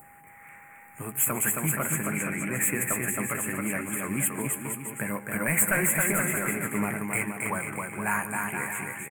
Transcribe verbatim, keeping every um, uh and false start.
Nosotros estamos aquí estamos para servir a la iglesia, estamos aquí para servir a los obispos, pero, pero esta decisión se tiene que tomar el pueblo, la iglesia.